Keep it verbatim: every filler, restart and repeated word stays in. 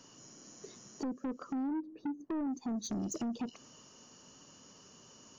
They proclaimed peaceful intentions and kept